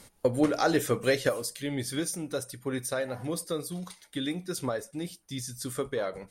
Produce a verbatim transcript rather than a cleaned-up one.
Obwohl alle Verbrecher aus Krimis wissen, dass die Polizei nach Mustern sucht, gelingt es meist nicht, diese zu verbergen.